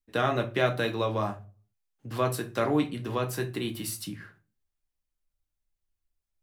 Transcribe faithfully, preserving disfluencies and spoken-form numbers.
Иоанна пятая глава, двадцать второй и двадцать третий стих.